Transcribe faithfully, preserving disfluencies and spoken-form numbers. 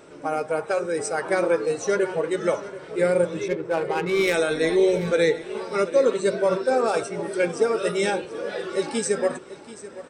para tratar de sacar retenciones, por ejemplo, iba a haber retenciones de Almanía, la legumbre, bueno, todo lo que se exportaba y se industrializaba tenía el quince por ciento.